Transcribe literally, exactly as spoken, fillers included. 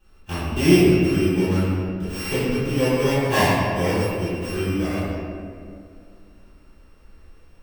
And being a true woman, the sympathy of your heart was with true love.